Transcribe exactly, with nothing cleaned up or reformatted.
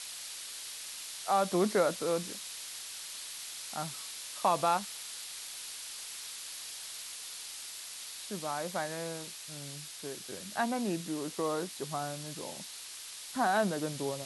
啊，读者读者啊，好吧，是吧？反正嗯，对对。哎，那你比如说喜欢那种探案的更多呢？